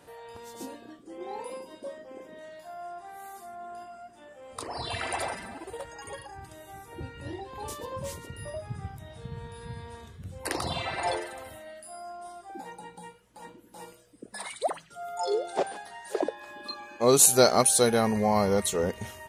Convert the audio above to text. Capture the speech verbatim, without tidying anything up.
Oh, this is that upside down Y, that's right.